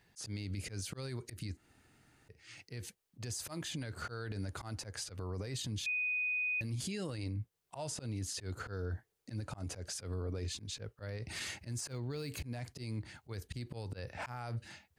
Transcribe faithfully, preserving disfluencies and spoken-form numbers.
to me, because really, if you, if dysfunction occurred in the context of a relationship, then healing also needs to occur in the context of a relationship, right? And so really connecting with people that have